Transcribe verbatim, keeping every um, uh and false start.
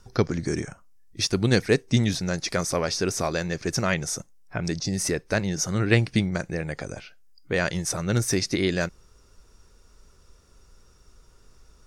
kabul görüyor. İşte bu nefret din yüzünden çıkan savaşları sağlayan nefretin aynısı. Hem de cinsiyetten insanın renk pigmentlerine kadar veya insanların seçtiği eylem